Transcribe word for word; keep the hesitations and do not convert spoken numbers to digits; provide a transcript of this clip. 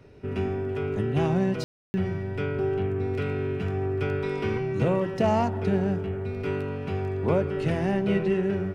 and now it's you. Lord Doctor, what can you do?